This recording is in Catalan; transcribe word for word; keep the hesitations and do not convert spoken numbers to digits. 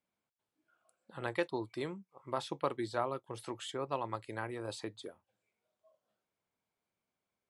En aquest últim, va supervisar la construcció de la maquinària de setge.